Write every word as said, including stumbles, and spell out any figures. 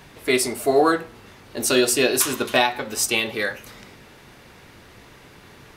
facing forward, and so you'll see that this is the back of the stand here.